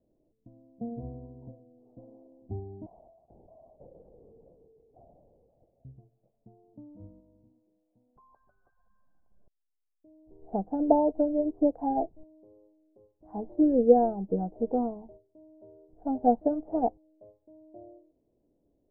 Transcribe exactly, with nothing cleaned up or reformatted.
小餐包中间切开，还是一样不要切断哦。放下生菜，